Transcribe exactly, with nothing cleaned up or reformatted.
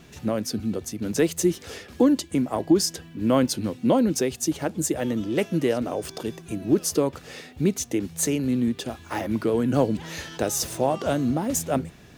neunzehnhundertsiebenundsechzig und im August neunzehnhundertneunundsechzig hatten sie einen legendären Auftritt in Woodstock mit dem zehn Minuten I'm Going Home, das fortan meist am